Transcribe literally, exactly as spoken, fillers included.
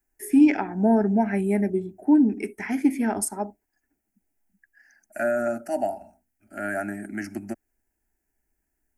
في أعمار معينة بيكون التعافي فيها أصعب؟ آه طبعا. آه يعني مش بالضبط.